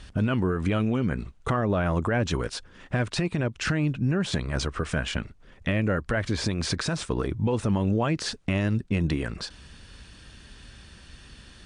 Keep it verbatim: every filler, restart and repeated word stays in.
A number of young women, Carlisle graduates, have taken up trained nursing as a profession and are practicing successfully both among whites and Indians.